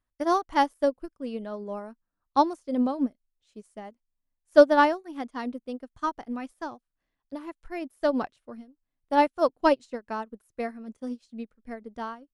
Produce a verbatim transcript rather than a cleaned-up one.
"It all passed so quickly, you know, Laura, almost in a moment," she said, "so that I only had time to think of Papa and myself, and I have prayed so much for him, that I felt quite sure God would spare him until he should be prepared to die.